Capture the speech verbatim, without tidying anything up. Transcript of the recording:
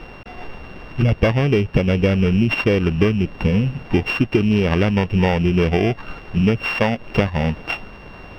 La parole est à Madame Michèle Bonneton pour soutenir l'amendement numéro neuf cent quarante.